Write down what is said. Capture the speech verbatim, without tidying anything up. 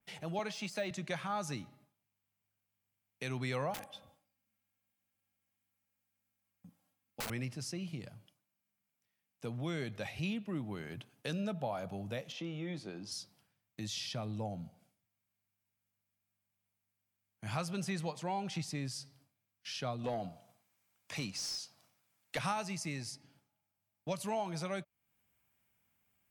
And what does she say to Gehazi? It'll be all right. What do we need to see here? The word, the Hebrew word in the Bible that she uses is shalom. Her husband says what's wrong. She says shalom, peace. Gehazi says, what's wrong? Is it okay?